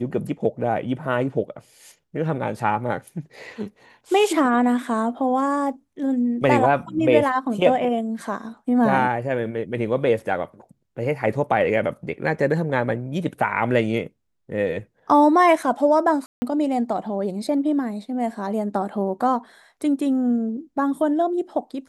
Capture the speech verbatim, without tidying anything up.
ยุเกือบยี่สิบหกได้ยี่สิบห้ายี่สิบหกอ่ะนี่ก็ทำงานช้ามาก ไม่ช้านะคะเพราะว่าอืม หมายถึงว่าแต่ละคนมีเบสเวลาของเทียบตัวเองค่ะพี่หมาใช่ยใช่หมายหมายถึงว่าเบสจากแบบประเทศไทยทั่วไปอะไรเงี้ยแบบเด็กน่าจะได้ทำงานมันยี่สิบสามอะไรอย่างเงี้ยเอออ๋อไม่ค่ะเพราะว่าบางคนก็มีเรียนต่อโทอย่างเช่นพี่หมายใช่ไหมคะเรียนต่อโทก็จริงๆบางคนเริ่มยี่สิบหกยี่